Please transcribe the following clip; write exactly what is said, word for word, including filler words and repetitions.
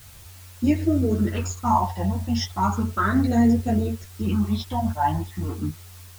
Hierfür wurden extra auf der Ludwigstraße Bahngleise verlegt, die in Richtung Rhein führten.